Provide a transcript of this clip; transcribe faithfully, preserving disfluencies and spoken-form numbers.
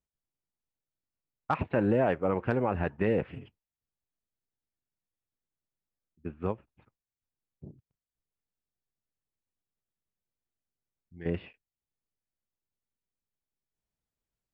احسن لاعب، انا بتكلم على الهداف. بالظبط. ماشي.